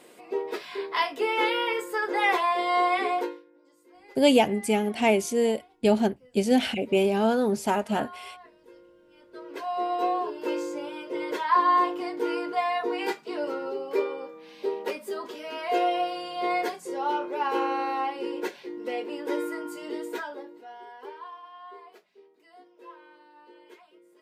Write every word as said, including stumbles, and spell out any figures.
那个阳江它也是有很也是海边，然后那种沙滩。